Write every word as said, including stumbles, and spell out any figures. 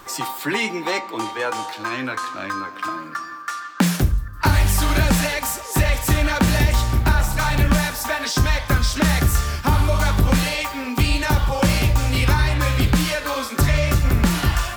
Sie fliegen weg und werden kleiner, kleiner, kleiner. Eins oder sechs, sechzehner Blech, astreine Raps, wenn es schmeckt, dann schmeckt's. Hamburger Proleten, Wiener Poeten, die Reime wie Bierdosen treten.